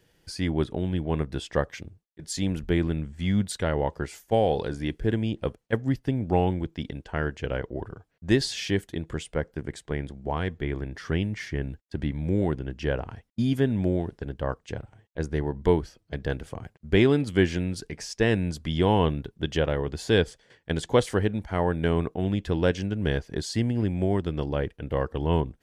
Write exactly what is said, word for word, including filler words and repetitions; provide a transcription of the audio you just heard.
legacy was only one of destruction. It seems Baylan viewed Skywalker's fall as the epitome of everything wrong with the entire Jedi Order. This shift in perspective explains why Baylan trained Shin to be more than a Jedi, even more than a Dark Jedi, as they were both identified. Baylan's visions extends beyond the Jedi or the Sith, and his quest for hidden power known only to legend and myth is seemingly more than the light and dark alone.